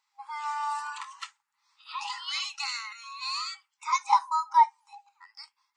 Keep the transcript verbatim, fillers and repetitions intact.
찾아먹었네. 안 돼?